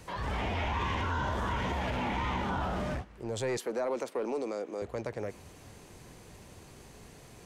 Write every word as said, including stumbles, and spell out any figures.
Y no sé, después de dar vueltas por el mundo me, me doy cuenta que no hay